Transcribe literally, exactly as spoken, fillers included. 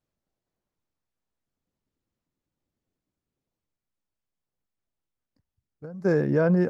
Ben de yani